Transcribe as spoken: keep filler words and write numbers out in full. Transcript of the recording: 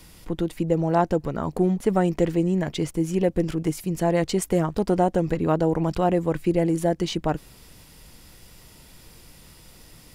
putut fi demolată până acum, se va interveni în aceste zile pentru desfințarea acesteia. Totodată, în perioada următoare vor fi realizate și parcuri